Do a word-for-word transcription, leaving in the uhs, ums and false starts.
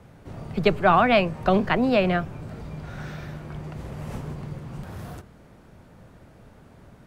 Thì chụp rõ ràng, cận cảnh như vậy nè.